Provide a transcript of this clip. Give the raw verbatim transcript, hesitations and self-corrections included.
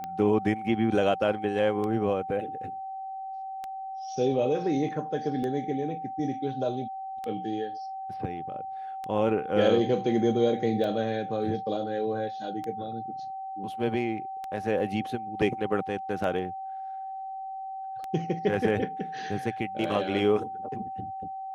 दो दिन की भी लगातार मिल जाए वो भी बहुत है। सही बात है, तो एक हफ्ता कभी लेने के लिए ना कितनी रिक्वेस्ट डालनी पड़ती है। सही बात। और यार एक हफ्ते के दे दो यार, कहीं जाना है, तो ये प्लान है, वो है, शादी का प्लान है कुछ। उसमें भी ऐसे अजीब से मुंह देखने पड़ते हैं इतने सारे, जैसे जैसे किडनी मांग ली हो।